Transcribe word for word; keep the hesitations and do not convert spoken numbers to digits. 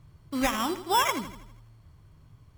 Round one.